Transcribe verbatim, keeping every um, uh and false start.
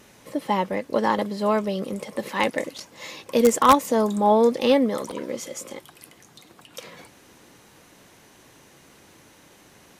the fabric without absorbing into the fibers. It is also mold and mildew resistant.